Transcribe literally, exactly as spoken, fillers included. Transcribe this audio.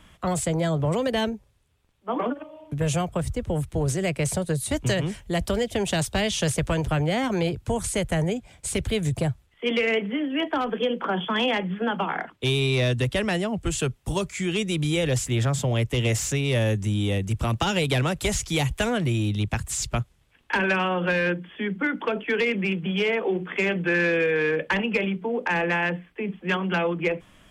enseignante. Bonjour, mesdames. Bonjour. Ben, je vais en profiter pour vous poser la question tout de suite. Mm-hmm. La tournée de Fume Chasse-Pêche, c'est pas une première, mais pour cette année, c'est prévu quand? C'est le dix-huit avril prochain à dix-neuf heures. Et euh, de quelle manière on peut se procurer des billets là, si les gens sont intéressés euh, d'y, d'y prendre part? Et également, qu'est-ce qui attend les, les participants? Alors, euh, tu peux procurer des billets auprès de Annie Galipo à la Cité étudiante de la Haute-Gaspésie.